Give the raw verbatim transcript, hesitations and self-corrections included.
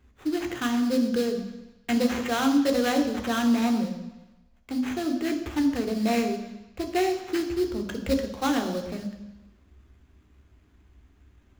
He was kind and good, and as strong for the right as John Manly, and so good-tempered and merry that very few people could pick a quarrel with him.